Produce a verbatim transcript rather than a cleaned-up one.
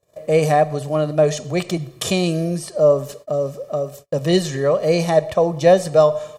Ahab was one of the most wicked kings of, of, of, of Israel. Ahab told Jezebel